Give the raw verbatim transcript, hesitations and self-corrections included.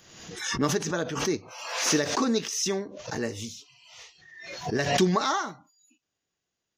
Mais en fait, c'est pas la pureté. C'est la connexion à la vie. La Touma,